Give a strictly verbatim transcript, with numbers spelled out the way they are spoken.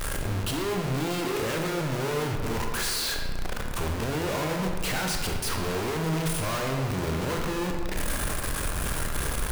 Give me ever more books, for they are the caskets wherein we find the immortal